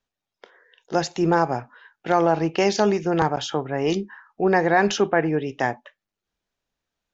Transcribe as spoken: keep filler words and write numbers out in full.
L'estimava, però la riquesa li donava sobre ell una gran superioritat.